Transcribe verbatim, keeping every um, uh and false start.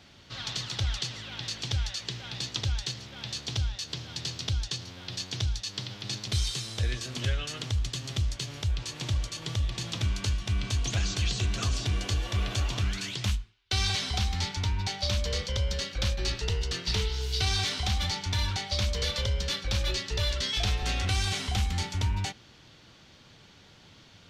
Ladies and gentlemen, fasten your seatbelts.